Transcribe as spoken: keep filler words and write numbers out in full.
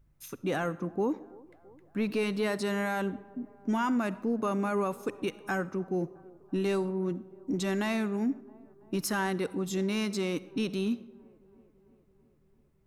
fuɗɗi ardugo. Brigadier General Muhammad Buba Marwa fuɗɗi ardugo lewru Janairu hitande ujuneje ɗiɗi